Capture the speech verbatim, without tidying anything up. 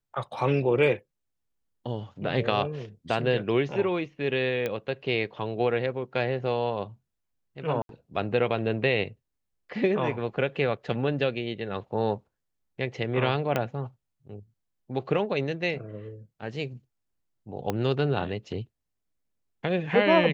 아, 광고를? 어, 나, 그러니까 오, 나는 신기하다. 어, 롤스로이스를 어떻게 광고를 해볼까 해서 해봐, 어, 만들어 봤는데, 근데 어, 뭐 그렇게 막 전문적이진 않고, 그냥 재미로 한 어, 거라서, 음. 뭐 그런 거 있는데, 어. 아직 뭐 업로드는 안 했지. 할, 해봐, 할